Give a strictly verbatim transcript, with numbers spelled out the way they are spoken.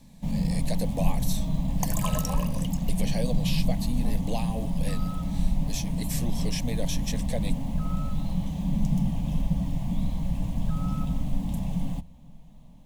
Ik had een baard. Uh, ik was helemaal zwart hier en blauw. En dus ik vroeg uh, 's middags, ik zeg, kan ik...